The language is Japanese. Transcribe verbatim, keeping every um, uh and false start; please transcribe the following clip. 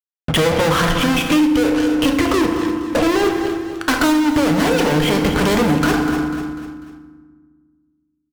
情報を発信していて、結局このアカウントは何を教えてくれるのか